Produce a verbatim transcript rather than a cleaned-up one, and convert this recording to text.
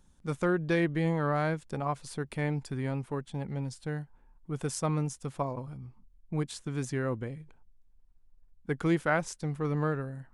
The third day being arrived, an officer came to the unfortunate minister with a summons to follow him, which the vizier obeyed. The caliph asked him for the murderer,